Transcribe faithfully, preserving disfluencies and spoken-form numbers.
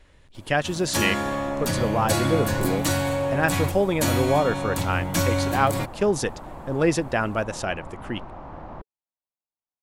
He catches a snake, puts it alive into the pool, and after holding it underwater for a time, takes it out, kills it, and lays it down by the side of the creek.